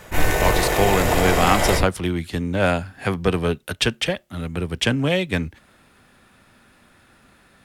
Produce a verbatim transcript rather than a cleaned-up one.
I'll just call in whoever answers. Hopefully we can uh, have a bit of a, a chit-chat and a bit of a chinwag and